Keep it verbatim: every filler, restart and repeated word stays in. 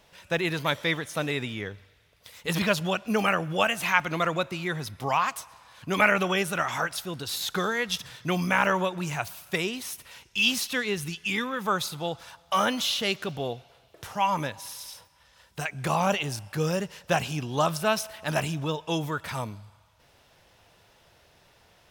that it is my favorite Sunday of the year is because what, no matter what has happened, no matter what the year has brought, no matter the ways that our hearts feel discouraged, no matter what we have faced, Easter is the irreversible, unshakable promise that God is good, that he loves us, and that he will overcome.